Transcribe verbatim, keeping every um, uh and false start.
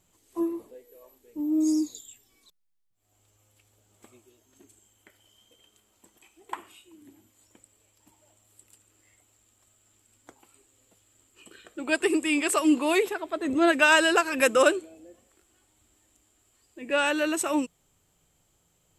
Lugating-tingin ka sa unggoy. Sa kapatid mo, nag-aalala ka ga doon? Nag-aalala sa unggoy.